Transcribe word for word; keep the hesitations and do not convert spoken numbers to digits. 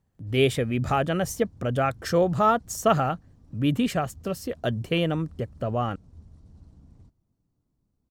देशविभाजनस्य प्रजाक्षोभात् सः विधिशास्त्रस्य अध्ययनं त्यक्तवान्।